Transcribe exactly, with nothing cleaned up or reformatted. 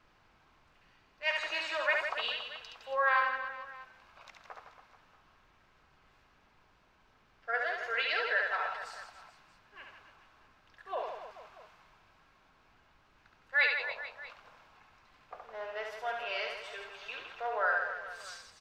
Next is your recipe for um, frozen fruity yogurt tots. Hmm. Cool. Very cool. And then this one is too cute for words.